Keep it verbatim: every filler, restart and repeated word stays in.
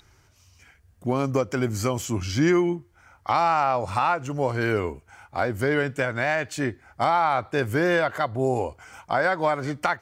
Quando a televisão surgiu, ah, o rádio morreu. Aí veio a internet, ah, a T V acabou. Aí agora a gente está